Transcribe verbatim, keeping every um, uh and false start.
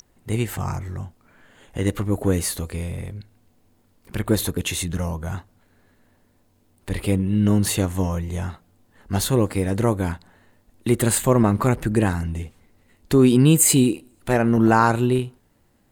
devi farlo. Ed è proprio questo che, per questo che ci si droga, perché non si ha voglia, ma solo che la droga li trasforma ancora più grandi. Tu inizi per annullarli